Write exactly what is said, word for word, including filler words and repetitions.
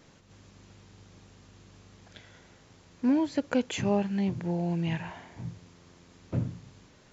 музыка черный бумер